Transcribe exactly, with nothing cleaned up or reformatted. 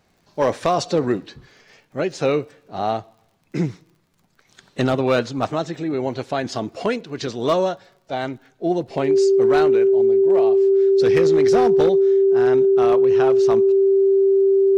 or a faster route, right? So, uh, in other words, mathematically, we want to find some point which is lower than all the points around it on the graph. So here's an example, and uh, we have some